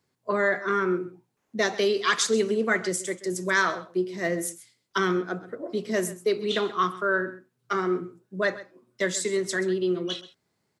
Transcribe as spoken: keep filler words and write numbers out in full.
or um, that they actually leave our district as well, because um, uh, because they, we don't offer um, what their students are needing and what